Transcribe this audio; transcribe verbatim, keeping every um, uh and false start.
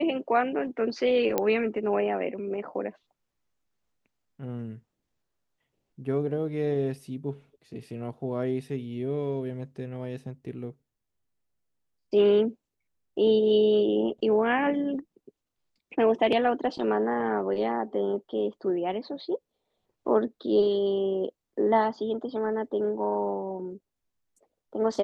vez en cuando, entonces obviamente no voy a ver mejoras. Mm, yo creo que sí, pues, si, si no jugáis seguido, obviamente no vais a sentirlo. Sí, y igual me gustaría la otra semana voy a tener que estudiar, eso sí, porque la siguiente semana tengo, tengo